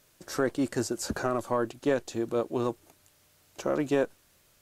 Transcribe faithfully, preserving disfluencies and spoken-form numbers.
tricky because it's kind of hard to get to, but we'll try to get